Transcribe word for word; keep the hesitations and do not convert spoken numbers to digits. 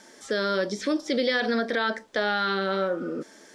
с дисфункцией билиарного тракта,